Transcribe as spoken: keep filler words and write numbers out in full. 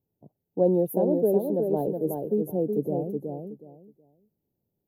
When your celebration of life is prepaid today,